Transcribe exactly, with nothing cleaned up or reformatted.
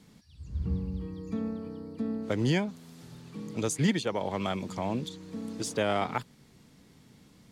Bei mir, und das liebe ich aber auch an meinem Account, ist der